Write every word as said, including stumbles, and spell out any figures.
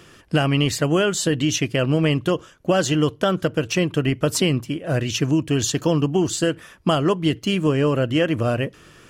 La ministra Wells dice che al momento quasi l'ottanta per cento dei pazienti ha ricevuto il secondo booster, ma l'obiettivo è ora di arrivare